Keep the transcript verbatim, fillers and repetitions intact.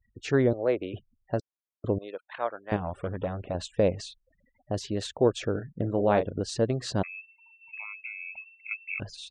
The mature young lady has little need of powder now for her downcast face, as he escorts her in the light of the setting sun.